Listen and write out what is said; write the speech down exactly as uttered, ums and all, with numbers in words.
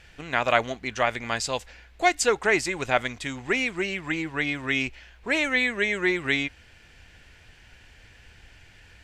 now that I won't be driving myself quite so crazy with having to re re re re re re re re re re